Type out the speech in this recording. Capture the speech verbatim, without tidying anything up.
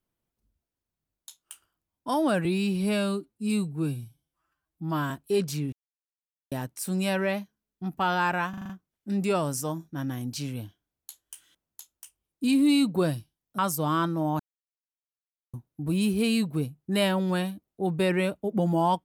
Ọ nwere ihu igwe ma ejiri ya tụnyere mpaghara ndị ọzọ na Naịjirịa. Ihu igwe azụ anụ ọhịa bụ ihu igwe na-enwe obere okpomọkụ